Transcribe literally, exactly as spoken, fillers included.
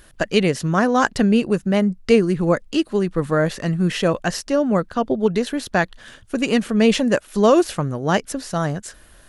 but it is my lot to meet with men daily who are equally perverse and who show a still more culpable disrespect for the information that flows from the lights of science.